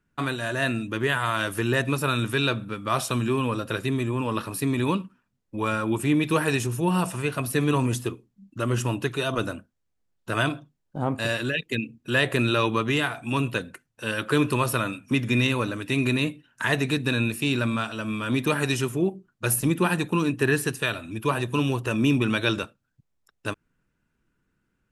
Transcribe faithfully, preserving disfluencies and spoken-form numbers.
اعمل اعلان ببيع فيلات، مثلا الفيلا ب عشرة مليون ولا تلاتين مليون ولا خمسين مليون، و- وفي مية واحد يشوفوها، ففي خمسين منهم يشتروا. ده مش منطقي ابدا. تمام. آه فهمتك. لكن لكن لو ببيع منتج آه قيمته مثلا مية جنيه ولا ميتين جنيه، عادي جدا ان في لما لما مية واحد يشوفوه، بس مية واحد يكونوا انترستد فعلا، مية واحد يكونوا مهتمين بالمجال ده.